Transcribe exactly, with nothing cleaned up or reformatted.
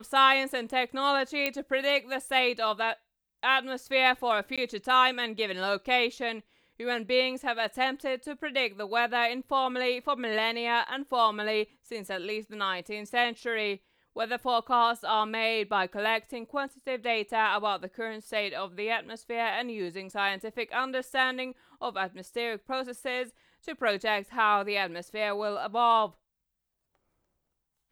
science and technology to predict the state of the atmosphere for a future time and given location, human beings have attempted to predict the weather informally for millennia and formally since at least the nineteenth century. Weather forecasts are made by collecting quantitative data about the current state of the atmosphere and using scientific understanding of atmospheric processes to project how the atmosphere will evolve.